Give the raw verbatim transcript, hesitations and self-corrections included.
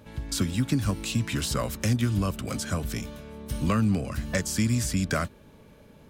so you can help keep yourself and your loved ones healthy. Learn more at c d c dot gov.